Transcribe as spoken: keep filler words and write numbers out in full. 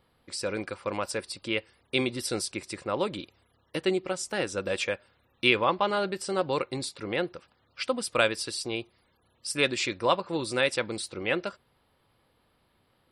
рынка фармацевтики и медицинских технологий – это непростая задача, и вам понадобится набор инструментов, чтобы справиться с ней. В следующих главах вы узнаете об инструментах,